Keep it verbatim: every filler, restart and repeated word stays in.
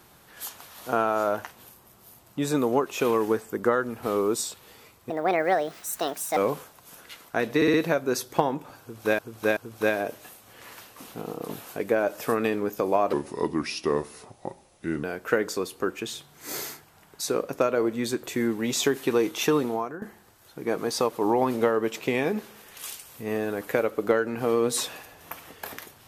uh, using the wart chiller with the garden hose. In the winter really stinks. So I did have this pump that that that um, I got thrown in with a lot of other stuff in a Craigslist purchase. So I thought I would use it to recirculate chilling water. So I got myself a rolling garbage can, and I cut up a garden hose